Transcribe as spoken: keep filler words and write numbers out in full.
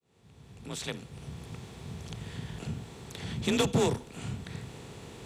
Muslim. Hindupur